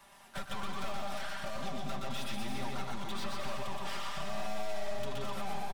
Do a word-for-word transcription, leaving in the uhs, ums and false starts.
которого, ну, допустим, имел какую-то зарплату до того,